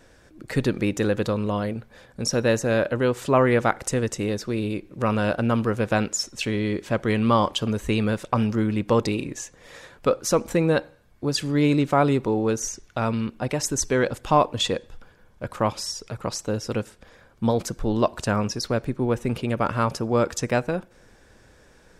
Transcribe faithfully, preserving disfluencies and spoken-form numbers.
couldn't be delivered online. And so there's a, a real flurry of activity as we run a, a number of events through February and March on the theme of unruly bodies. But something that was really valuable was, um, I guess, the spirit of partnership across across the sort of multiple lockdowns, is where people were thinking about how to work together.